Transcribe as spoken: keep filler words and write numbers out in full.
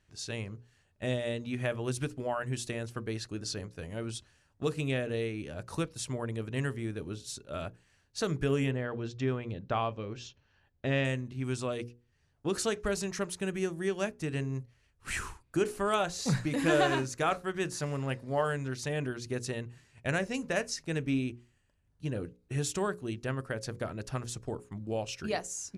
the same. And you have Elizabeth Warren, who stands for basically the same thing. I was looking at a, a clip this morning of an interview that was uh, some billionaire was doing at Davos, and he was like, looks like President Trump's going to be reelected, and whew, good for us, because God forbid someone like Warren or Sanders gets in. And I think that's going to be, you know, historically, Democrats have gotten a ton of support from Wall Street. Yes.